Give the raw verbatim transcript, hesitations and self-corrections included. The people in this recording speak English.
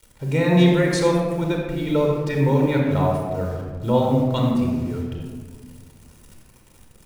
Again he breaks off with a peal of demoniac laughter, long continued.